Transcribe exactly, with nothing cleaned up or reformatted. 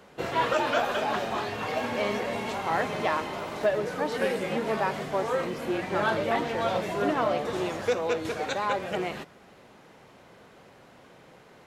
in each park, yeah. But it was frustrating because you go back and forth and you see a kind of adventure. You know how like when you have a stroller, you get bags in it.